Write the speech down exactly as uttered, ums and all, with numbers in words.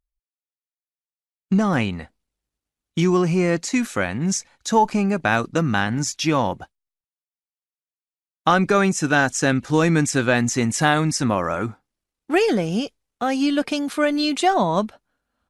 nine. You will hear two friends talking about the man's job. I'm going to that employment event in town tomorrow. Really? Are you looking for a new job?